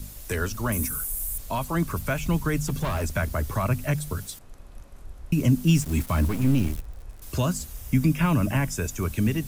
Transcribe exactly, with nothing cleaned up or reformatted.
there's Grainger, offering professional-grade supplies backed by product experts and easily find what you need. Plus, you can count on access to a committed